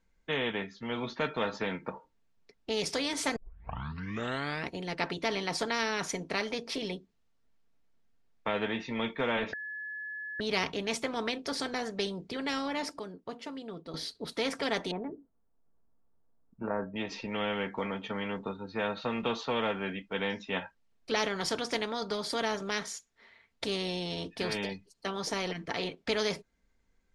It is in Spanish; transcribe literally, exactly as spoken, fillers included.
Eres, me gusta tu acento. Eh, estoy en San... en la capital, en la zona central de Chile. Padrísimo, ¿y qué hora es? Mira, en este momento son las veintiuna horas con ocho minutos. ¿Ustedes qué hora tienen? Las diecinueve con ocho minutos, o sea, son dos horas de diferencia. Claro, nosotros tenemos dos horas más que, que ustedes. Sí, Estamos adelantados. Pero de-